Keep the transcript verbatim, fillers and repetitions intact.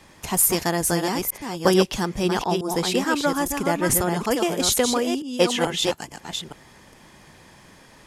تصدیق رضایت با یک کمپین آموزشی همراه است که در رسانه‌های اجتماعی اجرا شود.